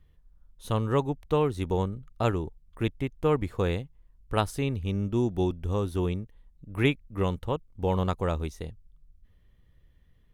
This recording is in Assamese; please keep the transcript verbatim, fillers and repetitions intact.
চন্দ্ৰগুপ্তৰ জীৱন আৰু কৃতিত্বৰ বিষয়ে প্ৰাচীন হিন্দু, বৌদ্ধ, জৈন, গ্ৰীক গ্ৰন্থত বৰ্ণনা কৰা হৈছে।